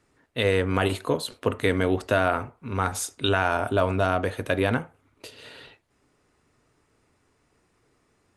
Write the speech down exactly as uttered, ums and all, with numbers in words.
eh, mariscos, porque me gusta más la, la onda vegetariana.